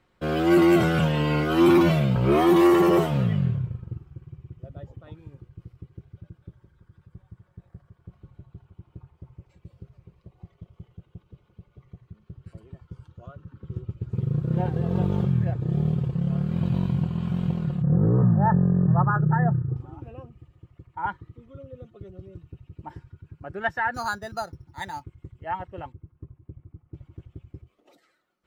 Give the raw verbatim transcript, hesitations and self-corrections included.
Mababago tayo. Ha? Yung gulong nilang pag gano'n. Ma madulas sa ano, handlebar. Ano? Iangat ko lang.